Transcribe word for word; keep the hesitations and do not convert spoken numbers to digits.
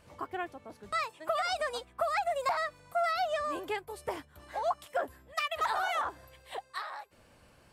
かけられちゃったんですけど、はい、怖いのに怖いのにな、怖いよ。人間として大きくなりましょうよ。